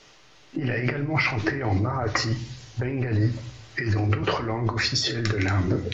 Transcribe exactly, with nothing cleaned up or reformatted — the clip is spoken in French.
Il a également chanté en marathi, bengali et dans d'autres langues officielles de l'Inde.